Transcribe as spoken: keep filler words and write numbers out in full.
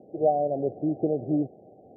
Ryan, I'm with Beacon Adhesives.